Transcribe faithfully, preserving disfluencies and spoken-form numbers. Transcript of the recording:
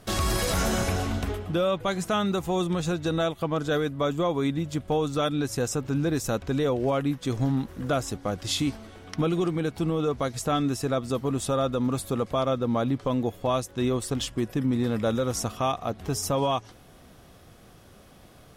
د پاکستان د فوز مشر جنرال قمر جاوید باجوا ویلي چې فوز ځان له سیاست لري ساتلې او غواړي چې هم داسې پاتې شي. ملګرو ملتونو د پاکستان د سیلاب ځپلو سره د مرستو لپاره د مالی پنګو خواست د یو سل شپږ میلیون ډالر څخه اته سوه